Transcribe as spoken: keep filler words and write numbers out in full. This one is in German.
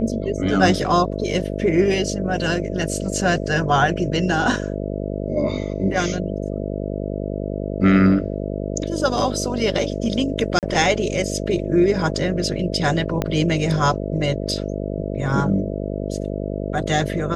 In Österreich ja. auch. Die FPÖ ist immer der in letzter Zeit der Wahlgewinner. Ach, die anderen nicht so. Hm. Das ist aber auch so, die Recht, die linke Partei, die SPÖ, hat irgendwie so interne Probleme gehabt mit, ja, hm. Parteiführer